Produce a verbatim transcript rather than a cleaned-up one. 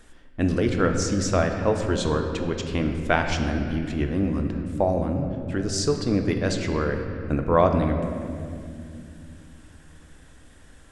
and later a seaside health resort to which came fashion and beauty of England, had fallen through the silting of the estuary and the broadening of